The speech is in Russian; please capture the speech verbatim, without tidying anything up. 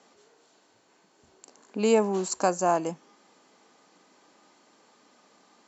левую сказали